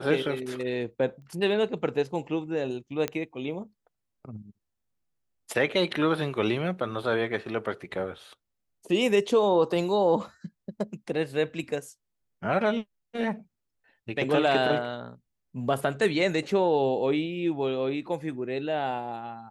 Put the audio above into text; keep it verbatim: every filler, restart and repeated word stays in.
Es cierto. Eh, per- estoy viendo que pertenezco a un club del club de aquí de Colima. Sé que hay clubes en Colima, pero no sabía que sí lo practicabas. Sí, de hecho tengo tres réplicas. Órale. ¿Y qué Tengo tal? ¿Qué tal? la bastante bien. De hecho, hoy, hoy configuré la